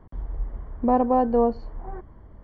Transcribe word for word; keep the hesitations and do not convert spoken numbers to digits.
барбадос